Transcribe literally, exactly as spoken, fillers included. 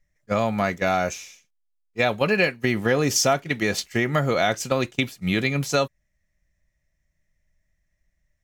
Oh my gosh. Yeah, wouldn't it be really sucky to be a streamer who accidentally keeps muting himself?